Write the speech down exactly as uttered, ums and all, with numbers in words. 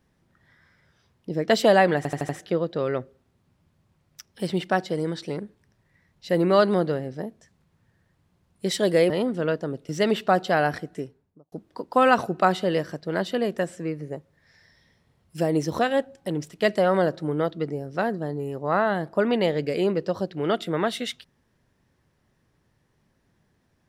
והייתה שאלה אם להזכיר אותו או לא. יש משפט של אמא שלי, שאני מאוד מאוד אוהבת. יש רגעים ולא את המתים. זה משפט שהלך איתי. כל החופה שלי, החתונה שלי הייתה סביב זה. ואני זוכרת, אני מסתכלת היום על התמונות בדיעבד, ואני רואה כל מיני רגעים בתוך התמונות, שממש יש